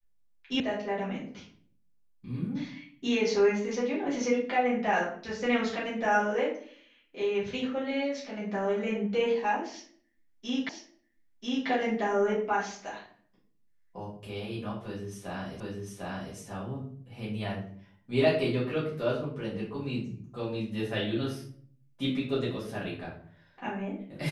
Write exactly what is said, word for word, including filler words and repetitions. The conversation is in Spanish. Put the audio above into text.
y, y eso es desayuno, ese es el calentado. Entonces tenemos calentado de eh, frijoles, calentado de lentejas y, y calentado de pasta. Ok, no, pues está, está uh, genial. Mira que yo creo que te vas a sorprender con mis, con mis desayunos típicos de Costa Rica. A ver.